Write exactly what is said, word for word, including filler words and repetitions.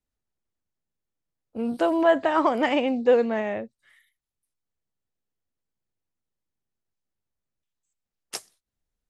तुम बताओ ना, हिंट दो ना यार।